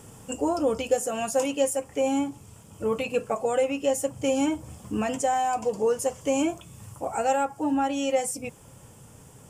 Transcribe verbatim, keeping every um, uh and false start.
इनको रोटी का समोसा भी कह सकते हैं, रोटी के पकोड़े भी कह सकते हैं, मन चाहे आप वो बोल सकते हैं। और अगर आपको हमारी ये रेसिपी